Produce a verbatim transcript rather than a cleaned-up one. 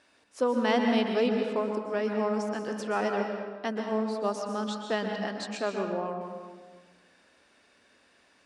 So men made way before the grey horse and its rider, and the horse was much spent and travel-worn.